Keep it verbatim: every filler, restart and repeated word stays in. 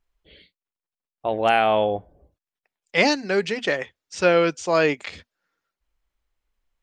allow... And no J J. So it's like...